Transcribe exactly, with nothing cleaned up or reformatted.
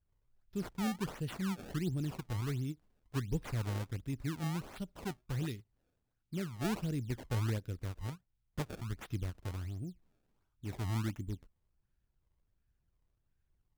تو اسکول کے سیشن شروع ہونے سے پہلے ہی جو بکس آ جایا کرتی تھی ان میں سب سے پہلے میں وہ ساری بکس پڑھ لیا کرتا تھا. ٹیکسٹ بکس کی بات کر رہا ہوں, جیسے ہندی کی بک,